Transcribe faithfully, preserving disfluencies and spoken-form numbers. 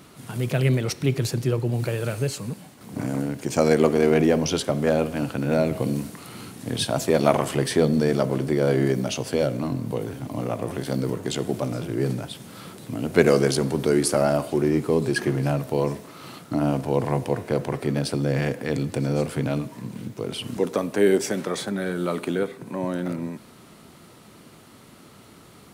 A mí que alguien me lo explique el sentido común que hay detrás de eso, ¿no? Eh, quizá de lo que deberíamos es cambiar en general con, es hacia la reflexión de la política de vivienda social, ¿no? Pues, o la reflexión de por qué se ocupan las viviendas, ¿vale? Pero desde un punto de vista jurídico, discriminar por, eh, por, por, qué, por quién es el, de, el tenedor final, pues... Es importante centrarse en el alquiler, no en...